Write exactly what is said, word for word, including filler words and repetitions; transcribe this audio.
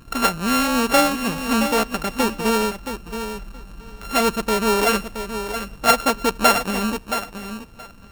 แต่นี่ก็ยังเห็นทำตัวปกติดีใครจะไปรู้ล่ะว่าเขาคิดแบบนั้น